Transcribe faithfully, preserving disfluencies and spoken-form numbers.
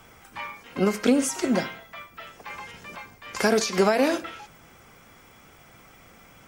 Ну, в принципе, да. Короче говоря,